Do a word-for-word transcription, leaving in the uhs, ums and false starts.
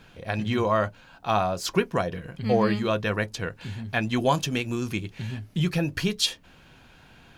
and mm-hmm. you are a scriptwriter mm-hmm. or you are a director mm-hmm. and you want to make movie, mm-hmm. you can pitch